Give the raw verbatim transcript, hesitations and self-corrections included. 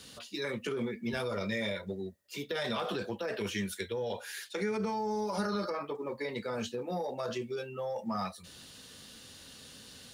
ちょっと見ながらね、僕聞きたいの、後で答えてほしいんですけど、先ほど原田監督の件に関しても、まあ自分の、まあその、